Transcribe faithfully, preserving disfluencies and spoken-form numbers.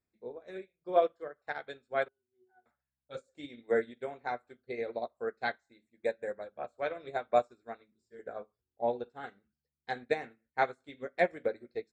Well, why don't you go out to our cabins? Why don't we have a scheme where you don't have to pay a lot for a taxi if you get there by bus? Why don't we have buses running to Sirdal all the time? And then have a scheme where everybody who takes